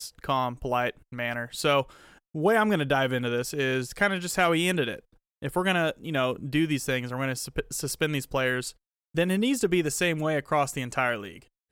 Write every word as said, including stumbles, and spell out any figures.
calm, polite manner. So the way I'm going to dive into this is kind of just how he ended it. If we're going to, you know, do these things, we're going to su- suspend these players, then it needs to be the same way across the entire league.